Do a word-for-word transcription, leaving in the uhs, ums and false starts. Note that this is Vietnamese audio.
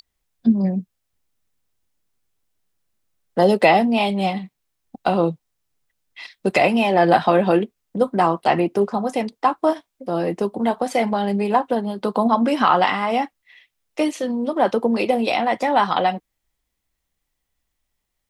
Ừm. Để tui kể em nghe nha. Ừ. Tui kể nghe là là hồi hồi lúc lúc đầu tại vì tui không có xem TikTok á, rồi tui cũng đâu có xem Quang Linh Vlog cho nên tui cũng hổng biết họ là ai á. Cái xong lúc đầu tui cũng nghĩ đơn giản là chắc là họ làm